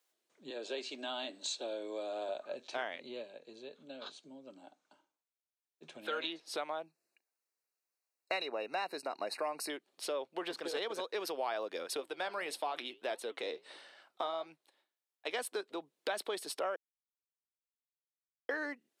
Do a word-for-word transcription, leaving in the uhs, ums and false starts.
Yeah, it was eighty-nine, so... Uh, All right. Yeah, is it? No, it's more than that. thirty, some odd? Anyway, math is not my strong suit, so we're just going to say it was a, it was a while ago. So if the memory is foggy, that's okay. Um, I guess the, the best place to start... Where